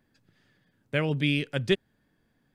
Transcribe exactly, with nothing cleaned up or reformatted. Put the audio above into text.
There will be additional